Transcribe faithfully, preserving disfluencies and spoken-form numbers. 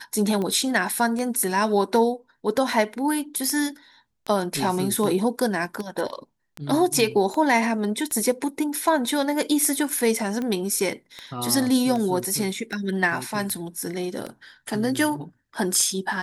今天我去拿饭这样子啦，我都我都还不会就是嗯、呃挑明说是是是，以后各拿各的，然后结嗯嗯果后来他们就直接不订饭，就那个意思就非常是明显，就是啊，是利用我是是，之前去帮他们拿对对，饭什么之类的，反正就嗯。很奇葩。